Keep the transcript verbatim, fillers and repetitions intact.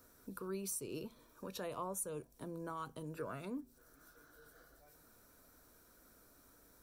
greasy, which I also am not enjoying.